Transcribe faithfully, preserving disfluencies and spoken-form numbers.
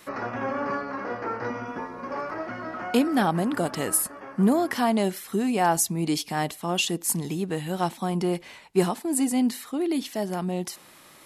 Im Namen Gottes. Nur keine Frühjahrsmüdigkeit vorschützen, liebe Hörerfreunde. Wir hoffen, Sie sind fröhlich versammelt.